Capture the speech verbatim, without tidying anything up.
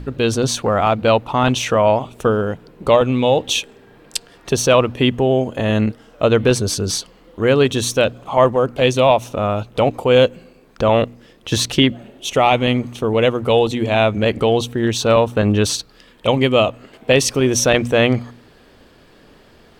a business where I bale pine straw for garden mulch to sell to people and other businesses. Really just that hard work pays off. Uh, don't quit. Don't just keep striving for whatever goals you have. Make goals for yourself and just don't give up. Basically the same thing.